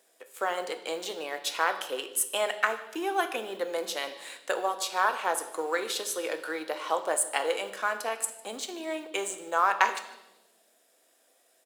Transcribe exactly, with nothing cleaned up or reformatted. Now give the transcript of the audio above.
friend and engineer Chad Cates, and I feel like I need to mention that while Chad has graciously agreed to help us edit in context, engineering is not actually